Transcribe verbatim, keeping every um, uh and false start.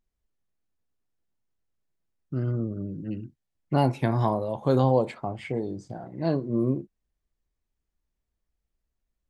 嗯嗯，那挺好的，回头我尝试一下。那您